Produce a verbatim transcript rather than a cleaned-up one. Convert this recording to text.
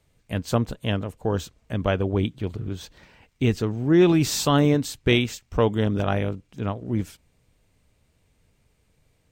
and some, and of course, and by the weight you lose. It's a really science-based program that I, you know, we've